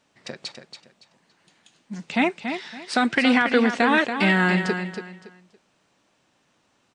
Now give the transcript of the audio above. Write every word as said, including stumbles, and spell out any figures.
Okay, so I'm pretty happy with that, and